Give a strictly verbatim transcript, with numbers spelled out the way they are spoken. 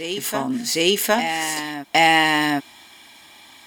van zeven. Uh, uh,